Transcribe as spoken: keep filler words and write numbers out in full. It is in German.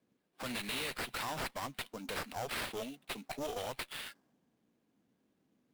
Von der Nähe zu Karlsbad und dessen Aufschwung zum Kurort